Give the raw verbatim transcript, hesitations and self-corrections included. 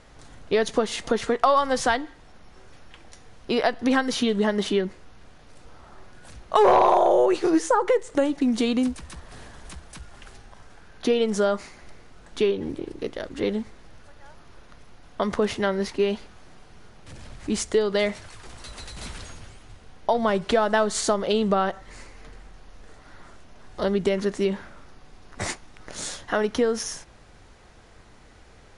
Yeah, let's push, push, push. Oh, on this side. Yeah, behind the shield, behind the shield. Oh, you suck at sniping, Jaden. Jaden's low. Jaden, good job, Jaden. I'm pushing on this guy. He's still there. Oh my god, that was some aimbot. Let me dance with you. How many kills?